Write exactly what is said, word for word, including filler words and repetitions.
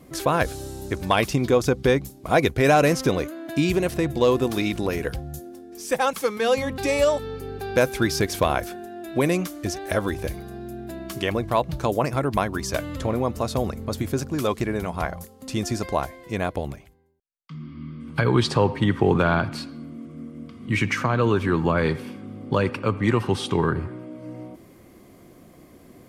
five. If my team goes up big, I get paid out instantly, even if they blow the lead later. Sound familiar, Dale? Bet three sixty-five. Winning is everything. Gambling problem? Call one eight hundred M Y reset. twenty-one plus only. Must be physically located in Ohio. T and Cs apply. In-app only. I always tell people that you should try to live your life like a beautiful story.